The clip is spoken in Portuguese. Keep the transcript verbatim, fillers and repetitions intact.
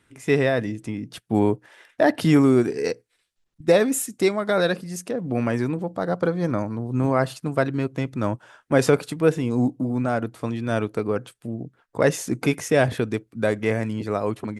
Tem que ser realista. E, tipo, é aquilo. é- Deve-se ter uma galera que diz que é bom, mas eu não vou pagar pra ver, não. Não, não acho que não vale meu tempo, não. Mas só que, tipo assim, o, o Naruto, falando de Naruto agora, tipo, quais, o que que você achou de- da Guerra Ninja lá, a última